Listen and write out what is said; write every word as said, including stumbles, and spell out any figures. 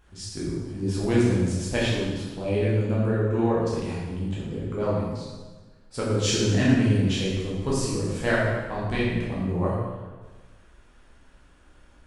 is to his wisdom is especially displayed in the number of doors they have in each of their dwellings. So that should an enemy in the shape of a pussy or a ferret bump in at one door,